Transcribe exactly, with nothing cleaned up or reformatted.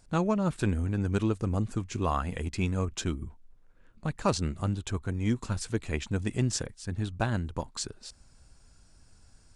Now one afternoon in the middle of the month of July eighteen oh two, my cousin undertook a new classification of the insects in his bandboxes.